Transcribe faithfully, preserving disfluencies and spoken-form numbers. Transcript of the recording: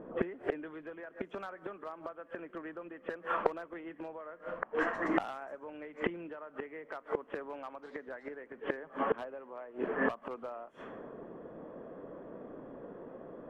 Individually. আর পিছনে আরেকজন drum বাজাচ্ছেন, একটু রিদম দিচ্ছেন, ওনাকে ঈদ মোবারক। এবং এই টিম যারা জেগে কাজ করছে এবং আমাদেরকে জাগিয়ে রেখেছে, হায়দার ভাই, পাত্রদা,